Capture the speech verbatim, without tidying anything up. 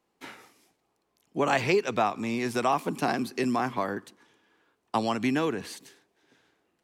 What I hate about me is that oftentimes in my heart, I want to be noticed.